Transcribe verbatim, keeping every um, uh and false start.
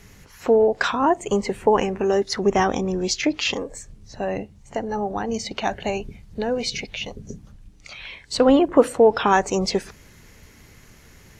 four cards into four envelopes without any restrictions. So step number one is to calculate no restrictions. So when you put four cards into